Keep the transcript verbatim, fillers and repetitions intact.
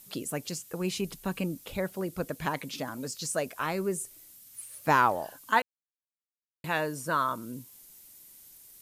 cookies. Like just the way she fucking carefully put the package down was just like, I was foul. I has um